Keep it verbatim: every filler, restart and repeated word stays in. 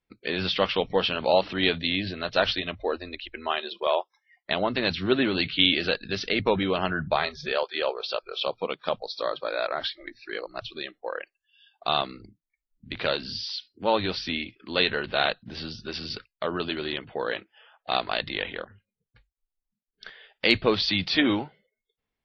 it is a structural portion of all three of these, and that's actually an important thing to keep in mind as well. And one thing that's really, really key is that this A P O B one hundred binds the L D L receptor, so I'll put a couple stars by that. Actually, going to be three of them. That's really important, um, because, well, you'll see later that this is this is a really, really important um, idea here. A P O C two